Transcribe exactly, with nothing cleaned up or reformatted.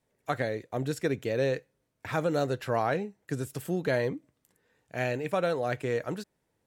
okay, I'm just going to get it, have another try, because it's the full game. And if I don't like it, I'm just